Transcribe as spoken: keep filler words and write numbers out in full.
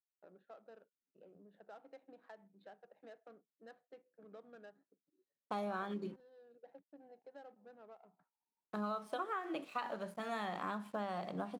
فمش هاقدر يعني مش هتعرفي تحمي حد، مش عارفة تحمي أصلًا نَفْسِك وضامنة نَفْسِك. أيوه بس عندِك باحس إن كده ربنا بقى. هو بصراحة عندِك حق، بس أنا عارفة الواحد